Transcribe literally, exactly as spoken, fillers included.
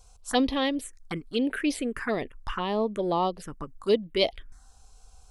Sometimes an increasing current piled the logs up a good bit.